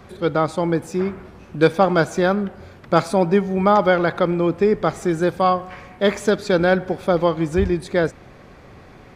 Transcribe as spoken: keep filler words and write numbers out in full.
dans son métier de pharmacienne, par son dévouement envers la communauté et par ses efforts exceptionnels pour favoriser l'éducation.